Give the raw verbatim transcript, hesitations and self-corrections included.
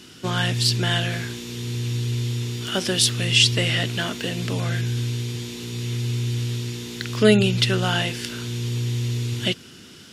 Lives matter. Others wish they had not been born. Clinging to life,